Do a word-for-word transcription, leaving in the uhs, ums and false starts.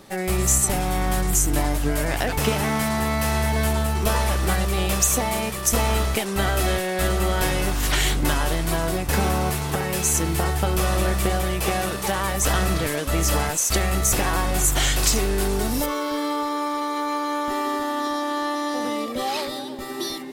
Reasons never again. I won't let my namesake take another life. Not another cold bison, buffalo, or billy goat dies under these western skies tonight.